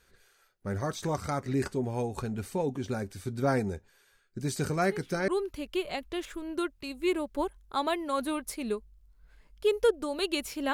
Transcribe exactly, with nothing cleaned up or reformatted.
Mijn hartslag gaat licht omhoog en de focus lijkt te verdwijnen. Het is tegelijkertijd room থেকে একটা সুন্দর টিভির ওপর আমার নজর ছিল, কিন্তু দমে গেছিলাম